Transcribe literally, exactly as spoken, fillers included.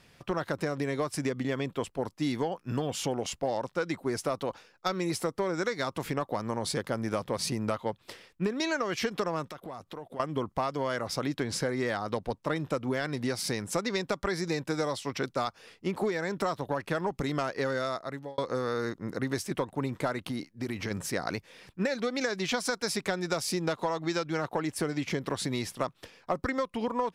Una catena di negozi di abbigliamento sportivo, non solo sport, di cui è stato amministratore delegato fino a quando non si è candidato a sindaco. Nel millenovecentonovantaquattro, quando il Padova era salito in Serie A dopo trentadue anni di assenza, diventa presidente della società, in cui era entrato qualche anno prima e aveva eh, rivestito alcuni incarichi dirigenziali. Nel duemiladiciassette si candida a sindaco alla guida di una coalizione di centrosinistra. Al primo turno